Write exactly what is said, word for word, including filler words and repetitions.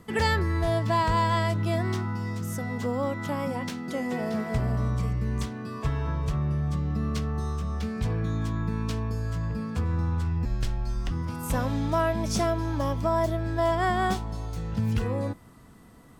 Glömmer vägen som går till hjärtat ditt. Sommaren kommer varme fjord.